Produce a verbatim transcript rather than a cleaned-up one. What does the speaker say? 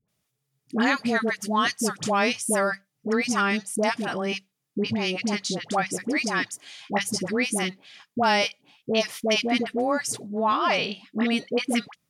I don't care if it's once or twice or three times, definitely be paying attention to twice or three times as to the reason. But if they've been divorced, why? I mean, it's